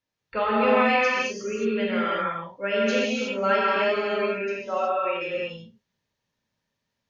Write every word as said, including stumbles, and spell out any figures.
Gonyorite is a green mineral, ranging from light yellow-green to dark green.